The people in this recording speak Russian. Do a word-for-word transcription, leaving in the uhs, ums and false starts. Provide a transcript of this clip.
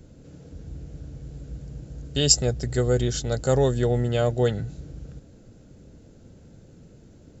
песня ты говоришь на коровье у меня огонь